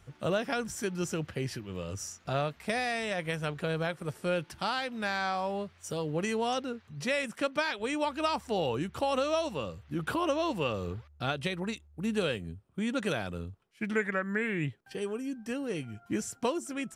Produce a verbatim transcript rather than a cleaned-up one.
I like how Sims are so patient with us. Okay, I guess I'm coming back for the third time now. So what do you want? Jade, come back. What are you walking off for? You called her over. You called her over. Uh, Jade, what are you, what are you doing? Who are you looking at? She's looking at me. Jade, what are you doing? You're supposed to be